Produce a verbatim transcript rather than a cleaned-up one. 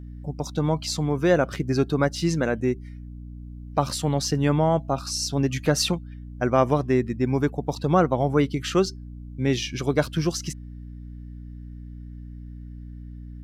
comportements qui sont mauvais, elle a pris des automatismes, elle a des, par son enseignement, par son éducation, elle va avoir des, des, des mauvais comportements, elle va renvoyer quelque chose, mais je, je regarde toujours ce qui